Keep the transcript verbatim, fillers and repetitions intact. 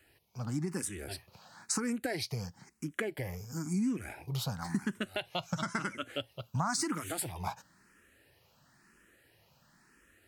なんか入れたりするじゃないですか。はい、それに対して、一回一回言うなよ。うるさいな、お前。回してるから出すな、お前。